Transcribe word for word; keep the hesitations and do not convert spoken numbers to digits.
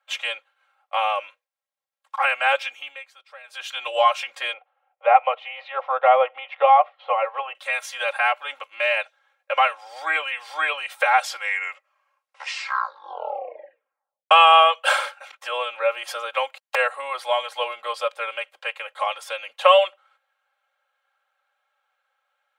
Ovechkin. Um, I imagine he makes the transition into Washington that much easier for a guy like Michkov, so I really can't see that happening, but man, am I really, really fascinated. Um, Dylan Revy says, I don't care who, as long as Logan goes up there to make the pick in a condescending tone.